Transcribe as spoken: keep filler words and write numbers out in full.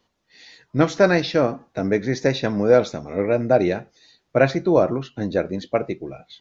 No obstant això, també existeixen models de menor grandària per a situar-los en jardins particulars.